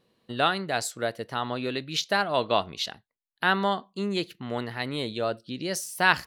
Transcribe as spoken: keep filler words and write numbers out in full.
آنلاین در صورت تمایل بیشتر آگاه میشن. اما این یک منحنی یادگیری سخت